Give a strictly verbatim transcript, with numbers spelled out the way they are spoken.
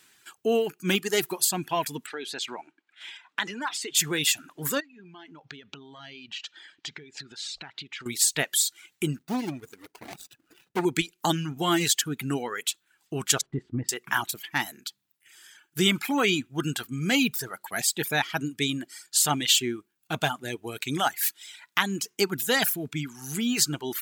Or maybe they've got some part of the process wrong. And in that situation, although you might not be obliged to go through the statutory steps in dealing with the request, it would be unwise to ignore it or just dismiss it out of hand. The employee wouldn't have made the request if there hadn't been some issue about their working life, and it would therefore be reasonable